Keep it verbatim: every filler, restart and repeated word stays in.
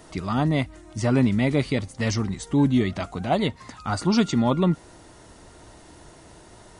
Tilane, zeleni megaherc, dežurni studio i tako dalje, a slušat ćemo odlom